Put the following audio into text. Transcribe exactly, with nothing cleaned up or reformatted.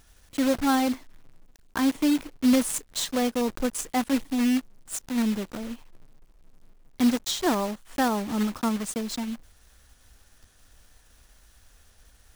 She replied, "I think Miss Schlegel puts everything splendidly." And a chill fell on the conversation.